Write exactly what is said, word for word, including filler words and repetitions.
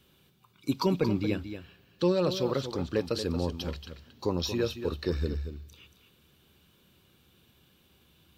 y comprendía todas las obras completas de Mozart, conocidas por Köchel.